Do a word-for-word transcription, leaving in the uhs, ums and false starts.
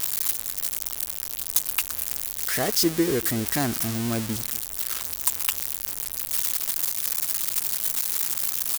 Krakye bi rekenkan nhoma bi.